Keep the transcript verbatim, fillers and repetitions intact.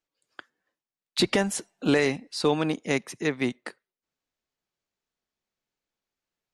Chickens lay so many eggs a week.